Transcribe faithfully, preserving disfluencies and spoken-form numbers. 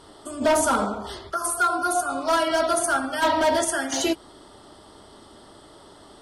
Bundasan, dastandasın, layladasan, nəğmədəsən, şiir